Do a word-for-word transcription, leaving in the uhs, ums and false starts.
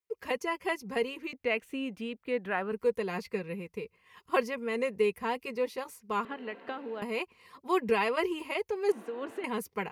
ہم کھچا کھچ بھری ہوئی ٹیکسی جیپ کے ڈرائیور کو تلاش کر رہے تھے اور جب میں نے دیکھا کہ جو شخص باہر لٹکا ہوا ہے وہ ڈرائیور ہی ہے تو میں زور سے ہنس پڑا۔